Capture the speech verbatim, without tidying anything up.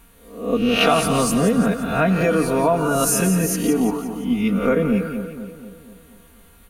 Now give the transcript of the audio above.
Одночасно з ними Ганді розвивав ненасильницький рух, і він переміг.